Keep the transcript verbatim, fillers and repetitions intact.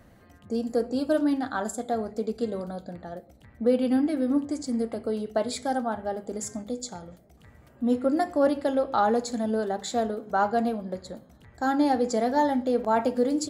దీంతో తీవ్రమైన అలసట, ఒత్తిడికి లోనవుతుంటారు. వీటి నుండి విముక్తి చెందుటకు ఈ పరిష్కార మార్గాలు తెలుసుకుంటే చాలు. మీకున్న కోరికలు, ఆలోచనలు, లక్ష్యాలు బాగానే ఉండొచ్చు, కానీ అవి జరగాలంటే వాటి గురించి